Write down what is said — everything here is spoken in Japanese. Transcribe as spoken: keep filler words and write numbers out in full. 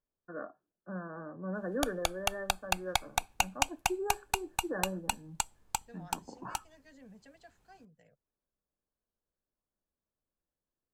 ただ、うん、まあなんか夜眠れない感じだから、なんかあんまシリアス系好きじゃないんだよね。でもあれ、進撃の巨人めちゃめちゃ深いんだよ。